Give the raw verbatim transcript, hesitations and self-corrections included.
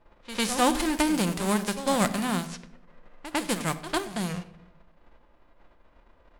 She saw him bending toward the floor and asked, "Have you dropped something?"